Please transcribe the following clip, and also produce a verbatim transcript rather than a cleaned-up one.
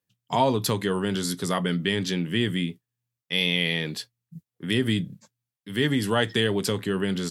all of Tokyo Revengers because I've been binging Vivy, and Vivy, Vivy's right there with Tokyo Revengers